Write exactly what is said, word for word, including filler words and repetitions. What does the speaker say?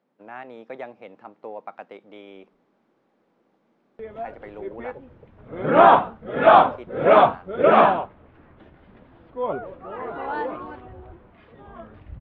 หน้านี้ก็ยังเห็นทำตัวปกติดีใครจะไปรู้ล่ะคิดว่า